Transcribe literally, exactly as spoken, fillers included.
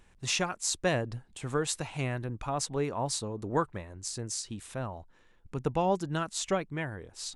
The shot sped, traversed the hand and possibly also the workman, since he fell, but the ball did not strike Marius.